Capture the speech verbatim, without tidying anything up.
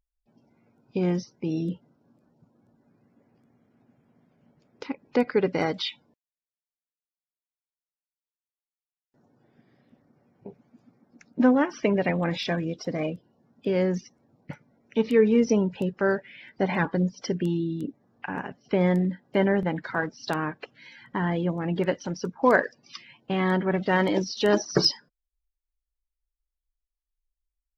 is the decorative edge. The last thing that I want to show you today is if you're using paper that happens to be uh, thin, thinner than cardstock, uh, you'll want to give it some support. And what I've done is just